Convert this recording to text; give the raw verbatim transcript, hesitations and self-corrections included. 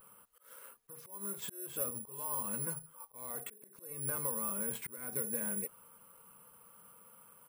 Performances of Glahn are typically memorized rather than